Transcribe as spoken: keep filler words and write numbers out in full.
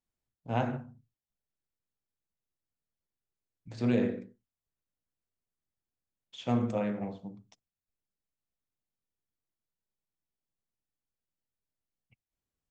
ها؟ بتقول ايه؟ شنطة، ايوه مظبوط.